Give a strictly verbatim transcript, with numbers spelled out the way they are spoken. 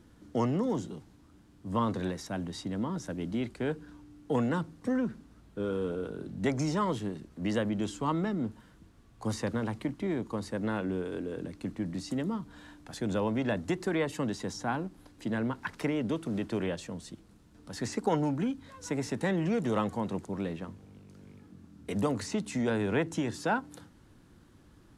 On ose vendre les salles de cinéma, ça veut dire qu'on n'a plus euh, d'exigences vis-à-vis de soi-même concernant la culture, concernant le, le, la culture du cinéma. Parce que nous avons vu la détérioration de ces salles, finalement, a créé d'autres détériorations aussi. Parce que ce qu'on oublie, c'est que c'est un lieu de rencontre pour les gens. Et donc, si tu retires ça,